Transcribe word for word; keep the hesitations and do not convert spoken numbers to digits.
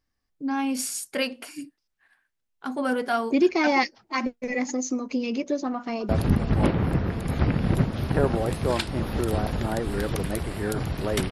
Nice trick. Aku baru tahu. Jadi kayak ada rasa smokingnya gitu sama kayak gitu. Terrible ice storm came through last night. We were able to make it here late.